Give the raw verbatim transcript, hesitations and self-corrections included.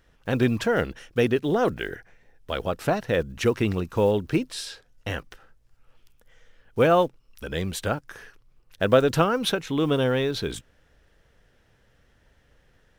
and in turn made it louder by what Fathead jokingly called Pete's amp. Well, the name stuck, and by the time such luminaries as